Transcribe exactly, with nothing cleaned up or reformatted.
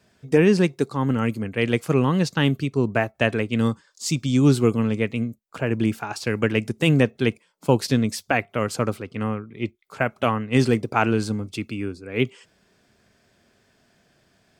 there is like the common argument, right? Like for the longest time, people bet that like, you know, C P Us were going to get incredibly faster. But like the thing that like folks didn't expect or sort of like, you know, it crept on is like the parallelism of G P Us, right?